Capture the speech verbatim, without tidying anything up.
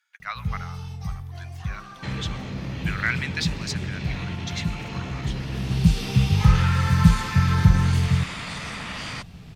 mercado para, para potenciar eso. Pero realmente se puede ser creativo de muchísimas formas.